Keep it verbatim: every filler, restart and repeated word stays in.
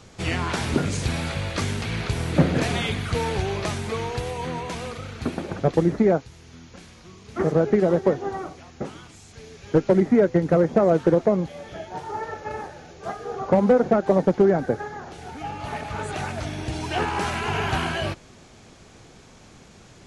La policía se retira después. El policía que encabezaba el pelotón conversa con los estudiantes.